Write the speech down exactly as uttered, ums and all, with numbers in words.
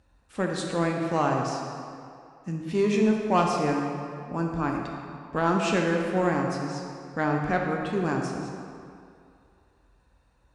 For destroying flies. Infusion of quassia, one pint. Brown sugar, four ounces. Ground pepper, two ounces.